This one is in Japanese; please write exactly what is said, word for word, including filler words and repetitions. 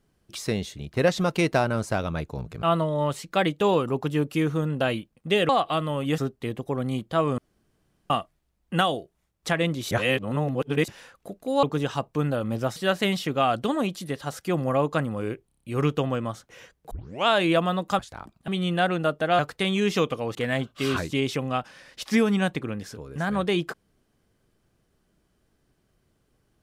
選手に寺島啓太アナウンサーがマイクを向けます。あのしっかりとろくじゅうきゅうふん台であのユースっていうところに多分、まあ、なおチャレンジしてどのモデルここはろくじゅうはっぷん台を目指す吉田選手がどの位置でたすきをもらうかにもよると思います。これは山の神になるんだったら逆転優勝とかをしてないっていうシチュエーションが必要になってくるんですよ、はい、なのでいく